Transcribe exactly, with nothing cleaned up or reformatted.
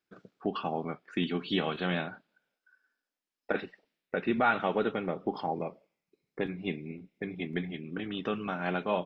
ภูเขาแบบสีเขียวๆใช่ไหมฮะแต่ที่แต่ที่บ้านเขาก็จะเป็นแบบภูเขาแบบเป็นหินเป็นหินเป็นหินไม่มีต้นไม้แล้วก็